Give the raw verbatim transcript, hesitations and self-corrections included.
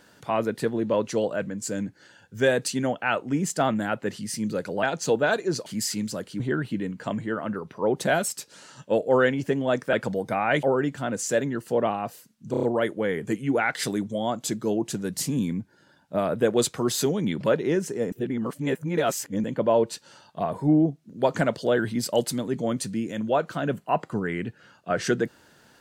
positively about Joel Edmondson, that, you know, at least on that, that he seems like a lot. So that is, he seems like he here, he didn't come here under protest or, or anything like that. Couple guy already kind of setting your foot off the right way, that you actually want to go to the team uh, that was pursuing you. But is Eddie Murphy, and think about uh, who, what kind of player he's ultimately going to be, and what kind of upgrade uh, should the